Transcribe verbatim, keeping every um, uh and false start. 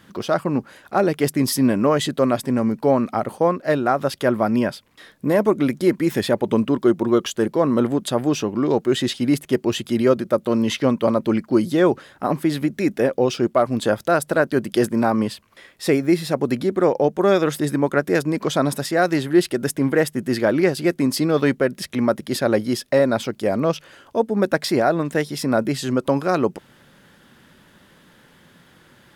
εικοσάχρονου, αλλά και στην συνεννόηση των αστυνομικών αρχών Ελλάδας και Αλβανίας. Νέα προκλητική επίθεση από τον Τούρκο Υπουργό Εξωτερικών Μελβούτ Τσαβούσογλου, ο οποίος ισχυρίστηκε πως η κυριότητα των νησιών του Ανατολικού Αιγαίου αμφισβητείται όσο υπάρχουν σε αυτά στρατιωτικές δυνάμεις. Σε ειδήσεις από την Κύπρο, ο πρόεδρος της Δημοκρατίας Νίκος Αναστασιάδης βρίσκεται στην Βρέστη της Γαλλίας για την Σύνοδο υπέρ της κλιματικής αλλαγής Ένας ωκεανός, όπου μεταξύ άλλων θα έχει συναντήσεις με τον Γάλλο